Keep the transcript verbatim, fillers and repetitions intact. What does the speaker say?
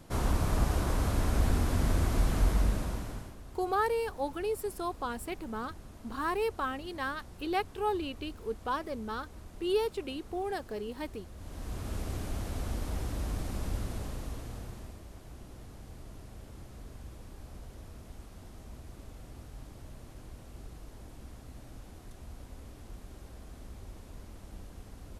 કુમારે ઓગણીસસો પાંસઠમાં ભારે પાણીના ઇલેક્ટ્રોલિટીક ઉત્પાદનમાં પીએચડી પૂર્ણ કરી હતી.